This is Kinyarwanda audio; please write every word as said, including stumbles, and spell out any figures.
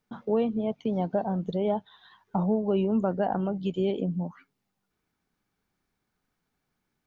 we ntiyatinyaga andrea, ahubwo yumvaga amugiriye impuhwe